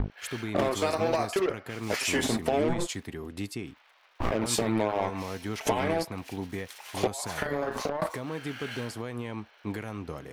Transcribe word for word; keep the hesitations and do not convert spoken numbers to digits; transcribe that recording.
чтобы иметь возможность прокормить свою семью из четырех детей. Он тренировал молодежь в местном клубе в Лос-Анджелесе в команде под названием «Грандоли».